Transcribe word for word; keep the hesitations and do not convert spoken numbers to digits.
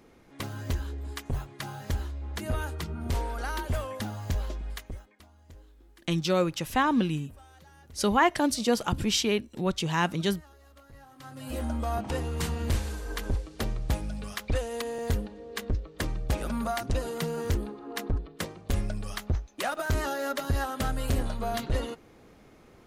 Enjoy with your family. So why can't you just appreciate what you have and just